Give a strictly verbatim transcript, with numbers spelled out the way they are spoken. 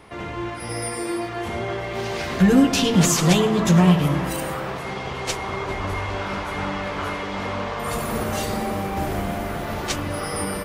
Blue team has slain the dragon.